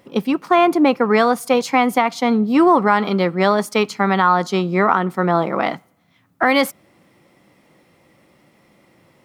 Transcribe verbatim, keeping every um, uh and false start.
If you plan to make a real estate transaction, you will run into real estate terminology you're unfamiliar with. Ernest